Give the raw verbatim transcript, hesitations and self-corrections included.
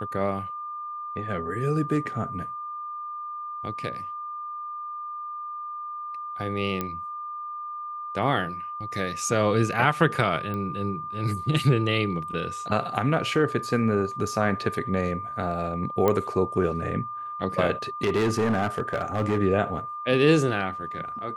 Africa. Yeah, really big continent. Okay. I mean, darn. Okay, so is Africa in in in, in the name of this? Uh, I'm not sure if it's in the the scientific name um, or the colloquial name, Okay. but it is in Africa. I'll give you that one. It is in Africa. Okay.